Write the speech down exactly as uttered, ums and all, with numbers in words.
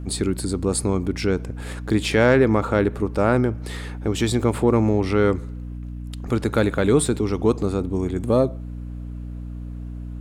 финансируется из областного бюджета. Кричали, махали прутами. Участникам форума уже протыкали колеса, это уже год назад было или два.